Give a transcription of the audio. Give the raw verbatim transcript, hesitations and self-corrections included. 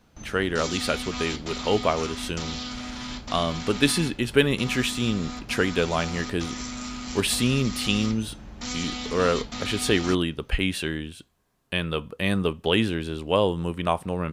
trade, or at least that's what they would hope, I would assume. Um, but this is, it's been an interesting trade deadline here, because we're seeing teams, or I should say really the Pacers and the and the Blazers as well, moving off Norman